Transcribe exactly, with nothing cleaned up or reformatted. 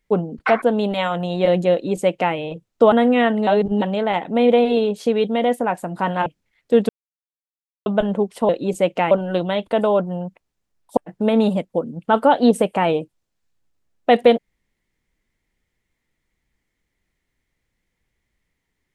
ปุ่นก็จะมีแนวนี้เยอะๆอิเซไกตัวพนักงานเงินมันนี่แหละไม่ได้ชีวิตไม่ได้สลักสำคัญอะไรจู่ๆบรรทุกโชว์อิเซไกคนหรือไม่ก็โดนคนไม่มีเหตุผลแล้วก็อิเซไกไปเป็น